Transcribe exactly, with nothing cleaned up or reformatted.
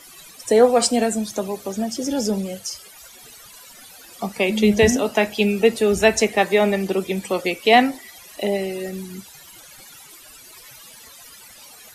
Chcę ją właśnie razem z Tobą poznać i zrozumieć. Okej, okay, czyli to jest o takim byciu zaciekawionym drugim człowiekiem.